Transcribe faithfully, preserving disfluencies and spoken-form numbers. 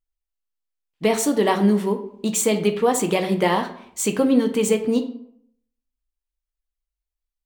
Berceau de l'art nouveau, X L déploie ses galeries d'art, ses communautés ethniques,